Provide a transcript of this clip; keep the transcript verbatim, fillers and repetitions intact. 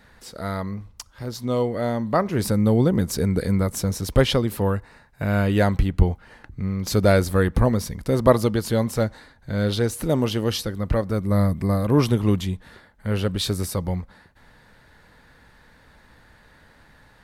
um, has no um, boundaries and no limits in the, in that sense, especially for uh, young people. Mm, so that is very promising. To jest bardzo obiecujące, że jest tyle możliwości tak naprawdę dla, dla różnych ludzi, żeby się ze sobą